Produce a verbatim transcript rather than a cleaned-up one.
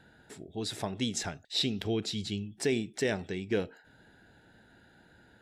或是房地产信托基金这这样的一个